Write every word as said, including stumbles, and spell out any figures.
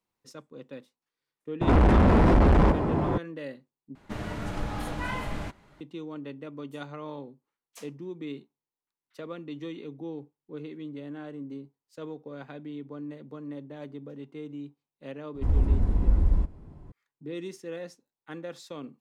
sappo e tati to liwande iti wonde debbo jahrowo e duuɓi caɓanɗe joyi e goo o heɓi jeenari ndi sabu ko haɓi bonne bonne daji baɗeteɗi e rewɓe to leydi Iran. Berit Anderson